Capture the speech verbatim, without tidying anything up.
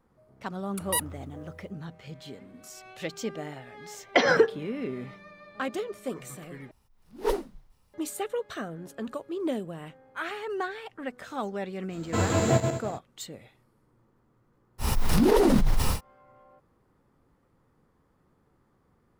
Come along home then and look at my pigeons. Pretty birds. Like you. I don't think so. Me several pounds and got me nowhere. I might recall where you mean you have got to.